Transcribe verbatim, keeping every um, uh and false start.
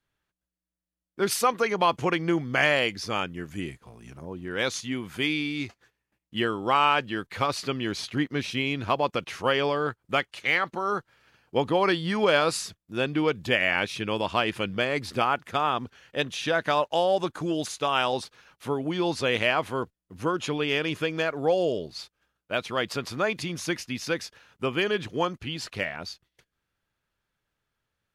There's something about putting new mags on your vehicle, you know, your S U V, your rod, your custom, your street machine. How about the trailer, the camper? Well, go to U S, then do a dash, you know, the hyphen, mags dot com, and check out all the cool styles for wheels they have for virtually anything that rolls. That's right. Since nineteen sixty-six, the vintage one-piece cast